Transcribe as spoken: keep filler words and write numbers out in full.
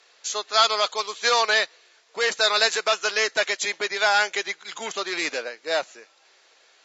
Sottrarlo alla corruzione? Questa è una legge barzelletta che ci impedirà anche di, il gusto di ridere. Grazie.